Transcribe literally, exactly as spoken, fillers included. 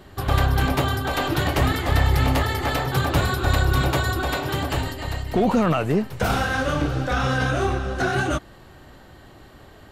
कोण कारण आधी